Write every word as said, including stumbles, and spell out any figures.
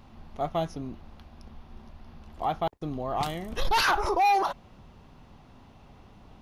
If I find some, if I find some more iron. Oh my!